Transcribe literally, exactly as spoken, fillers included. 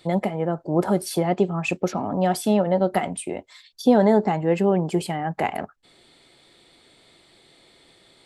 能感觉到骨头其他地方是不爽的，你要先有那个感觉，先有那个感觉之后，你就想要改了。